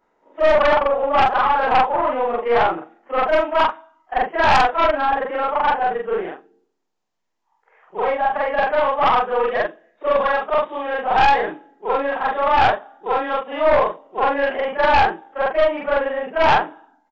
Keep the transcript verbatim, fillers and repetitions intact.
سوف يخلق الله تعالى لها قرون يوم القيامة فتنفع الشاة القرن التي وضعتها في الدنيا. وإذا فإذا كان الله عز وجل سوف يقتص من البهائم ومن الحشرات ومن الطيور ومن الحيتان فكيف بالإنسان